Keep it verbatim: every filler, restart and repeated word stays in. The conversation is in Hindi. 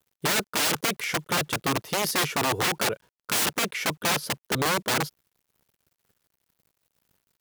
यह कार्तिक शुक्ल चतुर्थी से शुरू होकर कार्तिक शुक्ल सप्तमी पर